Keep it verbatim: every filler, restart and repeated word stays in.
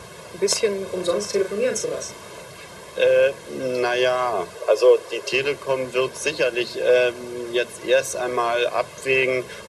ein bisschen umsonst telefonieren zu lassen? Äh, naja, also die Telekom wird sicherlich ähm, jetzt erst einmal abwägen,